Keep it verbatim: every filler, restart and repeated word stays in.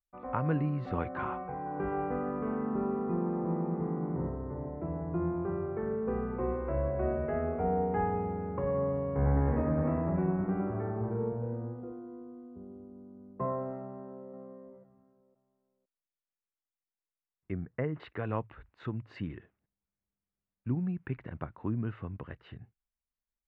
Amelie Seuker. Im Elchgalopp zum Ziel. Lumi pickt ein paar Krümel vom Brettchen.